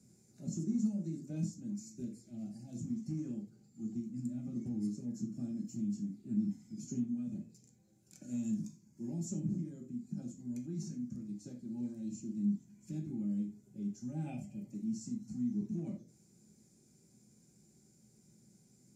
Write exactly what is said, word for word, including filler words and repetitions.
Uh, so these are all the investments that, uh, as we deal with the inevitable results of climate change and, and extreme weather. And we're also here because we're releasing, per the executive order issued in February, a draft of the E C three report.